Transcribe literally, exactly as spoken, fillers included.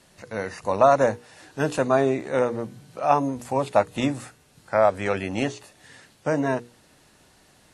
școlare, însă mai am fost activ ca violinist până